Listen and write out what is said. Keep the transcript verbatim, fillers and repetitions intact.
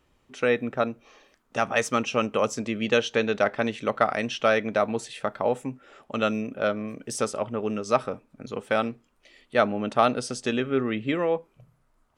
traden kann. Da weiß man schon, dort sind die Widerstände, da kann ich locker einsteigen, da muss ich verkaufen und dann ähm, ist das auch eine runde Sache. Insofern, ja, momentan ist es Delivery Hero